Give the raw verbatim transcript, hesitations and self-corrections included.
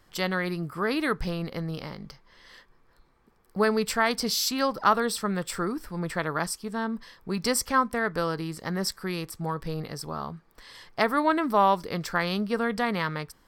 generating greater pain in the end. When we try to shield others from the truth, when we try to rescue them, we discount their abilities, and this creates more pain as well. Everyone involved in triangular dynamics